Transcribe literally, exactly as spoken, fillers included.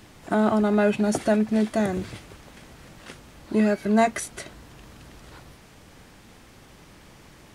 A ona ma już następny ten. You have next